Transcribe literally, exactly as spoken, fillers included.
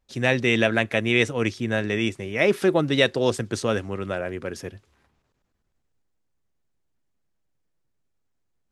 Final de la Blancanieves original de Disney. Y ahí fue cuando ya todo se empezó a desmoronar, a mi parecer.